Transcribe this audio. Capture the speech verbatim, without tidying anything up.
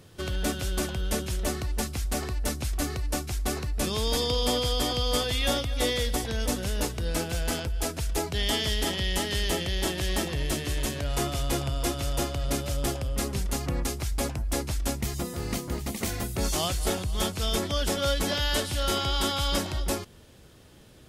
Arcodnak a mosolydása